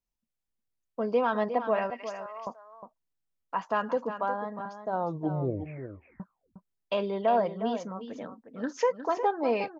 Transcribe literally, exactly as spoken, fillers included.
Últimamente por haber estado bastante ocupada, no he estado como el hilo del mismo, pero no sé, cuéntame